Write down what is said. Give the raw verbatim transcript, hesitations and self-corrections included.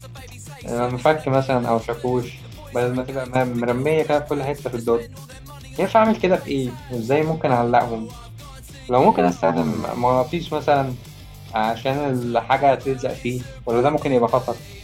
ما ينفعش مثلا او شاكوش، بدل ما تبقى م- مرمية كده في كل حتة في الدور. ينفع اعمل كده في ايه؟ وازاي ممكن اعلقهم؟ لو ممكن استخدم مغناطيس مثلا عشان الحاجة تلزق فيه، ولا ده ممكن يبقى خطر؟